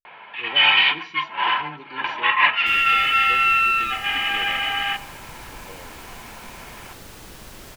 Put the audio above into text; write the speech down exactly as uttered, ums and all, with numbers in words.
Er waren plysjes begûn de ynset yn de protestoepen útmelding.